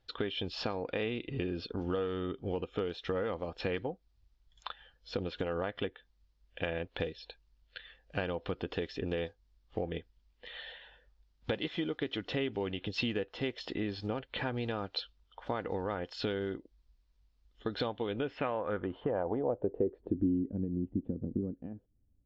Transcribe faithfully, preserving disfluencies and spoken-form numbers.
equation cell A is row, or the first row of our table. So I'm just going to right click and paste, and it'll put the text in there for me. But if you look at your table, and you can see that text is not coming out quite alright. So for example, in this cell over here, we want the text to be underneath each other. We want